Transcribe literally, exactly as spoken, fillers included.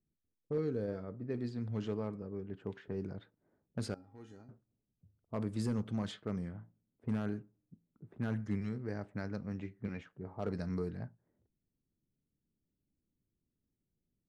Öyle ya. Bir de bizim hocalar da böyle çok şeyler. Mesela hoca abi vize notumu açıklamıyor. Final final günü veya finalden önceki gün açıklıyor. Harbiden böyle.